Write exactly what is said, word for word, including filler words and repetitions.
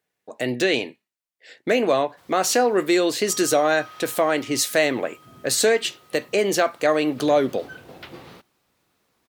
and Dean. Meanwhile, Marcel reveals his desire to find his family, a search that ends up going global.